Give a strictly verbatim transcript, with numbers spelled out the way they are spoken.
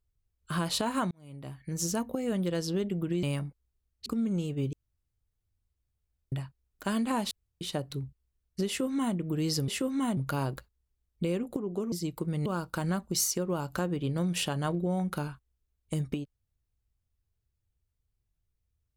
aha shaaha mwenda niziza kweyongyera zibe diguri ikumi n'ibiri kandi aha shaaha ishatu zishuuma aha diguri mukaaga. Leero kuruga oruzi ikumi rwakana kuhisa orwakabiri n'omushana gwonka empiira